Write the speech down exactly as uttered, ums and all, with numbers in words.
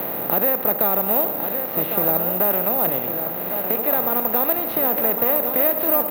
అదే ప్రకారము శిష్యులందరూ అని. ఇక్కడ మనం గమనించినట్లయితే పేతురు